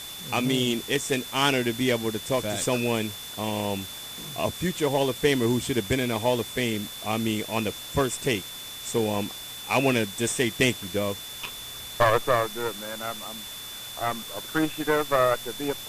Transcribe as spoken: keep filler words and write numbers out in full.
Mm-hmm. I mean, it's an honor to be able to talk Fact. to someone, um, a future Hall of Famer who should have been in the Hall of Fame, I mean, on the first take. So um, I want to just say thank you, dog. Oh, it's all good, man. I'm, I'm, I'm appreciative uh, to be a